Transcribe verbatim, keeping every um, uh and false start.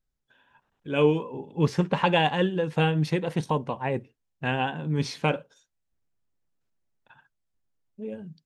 لو وصلت حاجة أقل فمش هيبقى في خضة عادي. آه، مش فارق.